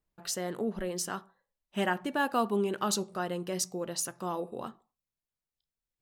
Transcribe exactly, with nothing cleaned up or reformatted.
uhrinsa herätti pääkaupungin asukkaiden keskuudessa kauhua.